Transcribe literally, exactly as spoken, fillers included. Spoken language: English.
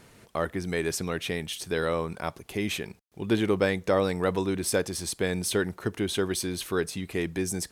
Arc has made a similar change to their own application. Well, digital bank darling Revolut is set to suspend certain crypto services for its U K business